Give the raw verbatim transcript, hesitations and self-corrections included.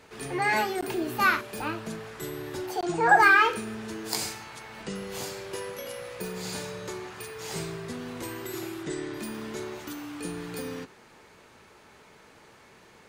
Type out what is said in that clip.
妈有披萨，来，请出来。